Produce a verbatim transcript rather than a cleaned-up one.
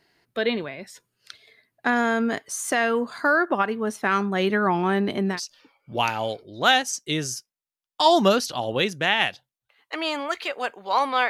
But anyways. Um, so her body was found later on in that. While less is almost always bad. I mean, look at what Walmart